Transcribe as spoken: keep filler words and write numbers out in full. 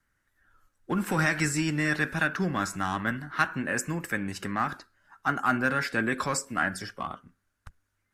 Unvorhergesehene Reparaturmaßnahmen hatten es notwendig gemacht, an anderer Stelle Kosten einzusparen.